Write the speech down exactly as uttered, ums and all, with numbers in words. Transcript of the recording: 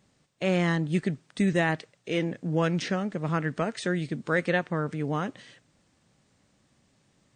And you could do that in one chunk of a hundred bucks, or you could break it up however you want.